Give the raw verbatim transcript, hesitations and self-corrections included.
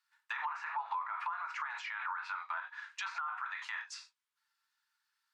They want to say, well, look, I'm fine with transgenderism, but just not for the kids.